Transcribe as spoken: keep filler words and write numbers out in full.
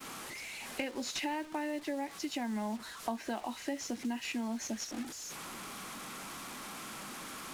It was chaired by the Director General of the Office of National Assistance.